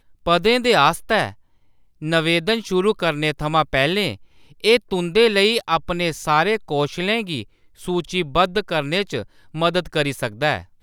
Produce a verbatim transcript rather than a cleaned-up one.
पदें दे आस्तै नवेदन शुरू करने थमां पैह्‌लें, एह् तुं'दे लेई अपने सारे कौशलें गी सूचीबद्ध करने च मदद करी सकदा ऐ।